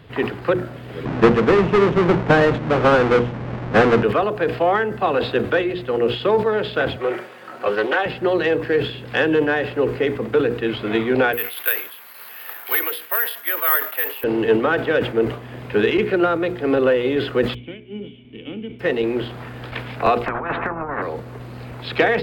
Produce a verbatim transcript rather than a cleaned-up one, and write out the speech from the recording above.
To put the divisions of the past behind us and to develop a foreign policy based on a sober assessment of the national interests and the national capabilities of the United States. We must first give our attention, in my judgment, to the economic malaise which threatens the underpinnings of the Western world. Scarce